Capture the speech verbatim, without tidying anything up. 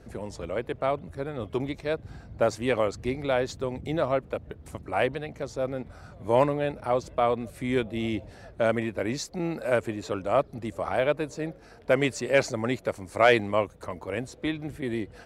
für unsere Leute bauen können und umgekehrt, dass wir als Gegenleistung innerhalb der verbleibenden Kasernen Wohnungen ausbauen für die äh, Militaristen, äh, für die Soldaten, die verheiratet sind, damit sie erst einmal nicht auf dem freien Markt Konkurrenz bilden für die